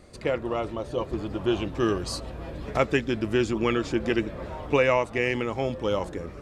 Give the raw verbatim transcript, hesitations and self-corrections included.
Categorize myself as a division purist. I think the division winner should get a playoff game and a home playoff game.